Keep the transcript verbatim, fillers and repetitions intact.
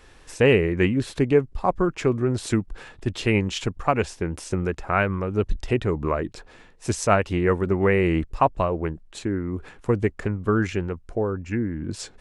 Say they used to give pauper children soup to change to Protestants in the time of the potato blight. Society over the way Papa went to for the conversion of poor Jews.